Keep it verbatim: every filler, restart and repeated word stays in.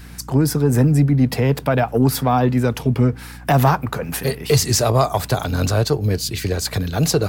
größere Sensibilität bei der Auswahl dieser Truppe erwarten können, finde ich. Es ist aber auf der anderen Seite, um jetzt, ich will jetzt keine Lanze